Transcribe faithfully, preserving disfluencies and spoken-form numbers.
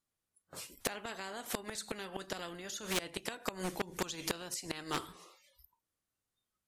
Tal vegada fou més conegut a la Unió Soviètica com un compositor de cinema.